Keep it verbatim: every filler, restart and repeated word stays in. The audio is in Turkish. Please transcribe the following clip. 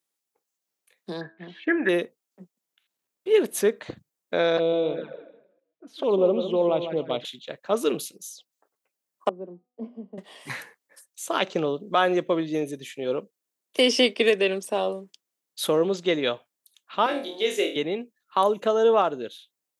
Hı hı. Şimdi bir tık, eee, sorularımız zorlaşmaya başlayacak. Hazır mısınız? Hazırım. Sakin olun. Ben yapabileceğinizi düşünüyorum. Teşekkür ederim, sağ olun. Sorumuz geliyor. Hangi gezegenin halkaları vardır?